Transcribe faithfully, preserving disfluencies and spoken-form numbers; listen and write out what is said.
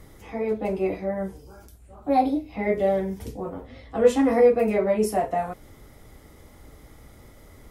hurry up and get her ready. Hair done. Well, no. I'm just trying to hurry up and get ready so that that way